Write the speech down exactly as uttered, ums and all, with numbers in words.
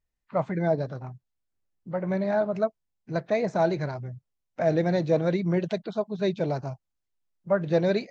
Profit में आ जाता था। बट मैंने यार मतलब लगता है ये साल ही खराब है। पहले मैंने जनवरी मिड तक तो सब कुछ सही चल रहा था, बट जनवरी